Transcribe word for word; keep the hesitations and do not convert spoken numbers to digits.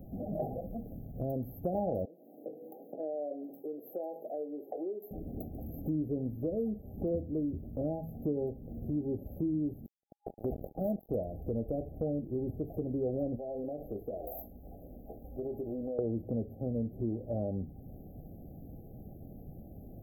and Stalin. And in fact, I was with Stephen very shortly after he received the contract, and at that point it was just going to be a one-volume exercise. Little did we know it was going to turn into um,